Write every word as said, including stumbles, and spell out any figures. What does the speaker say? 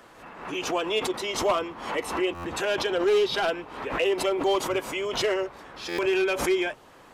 Each one need to teach one, explain to the third generation, the aims and goals for the future, show a little love for your